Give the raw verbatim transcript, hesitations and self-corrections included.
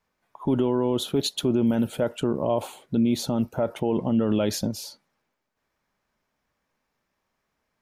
Kuduro switched to the manufacture of the Nissan Patrol under license.